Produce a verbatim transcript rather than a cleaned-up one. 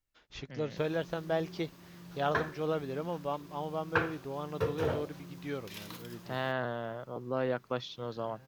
Şıkları Hmm. söylersen belki yardımcı olabilirim ama ben, ama ben böyle bir Doğu Anadolu'ya doğru bir gidiyorum yani öyle diyeyim. He, vallahi yaklaştın o zaman.